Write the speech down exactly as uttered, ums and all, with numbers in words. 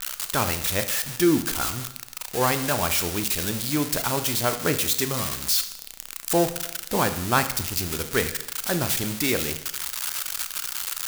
Darling Claire, do come, or I know I shall weaken and yield to Algy's outrageous demands. For, though I'd like to hit him with a brick, I love him dearly.